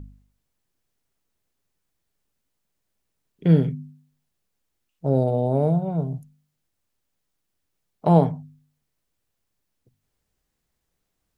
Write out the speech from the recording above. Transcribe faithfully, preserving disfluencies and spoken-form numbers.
응. 어, 어,